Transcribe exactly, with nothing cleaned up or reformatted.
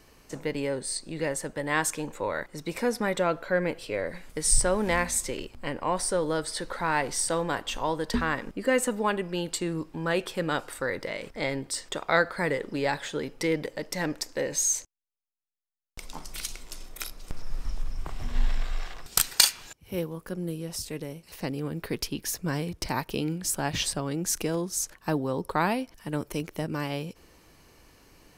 videos you guys have been asking for is because my dog Kermit here is so nasty and also loves to cry so much all the time. You guys have wanted me to mic him up for a day, and to our credit, we actually did attempt this. Hey, welcome to yesterday. If anyone critiques my tacking slash sewing skills, I will cry. I don't think that my